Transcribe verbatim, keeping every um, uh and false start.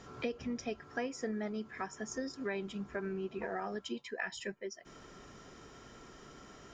It can take place in many processes ranging from meteorology to astrophysics.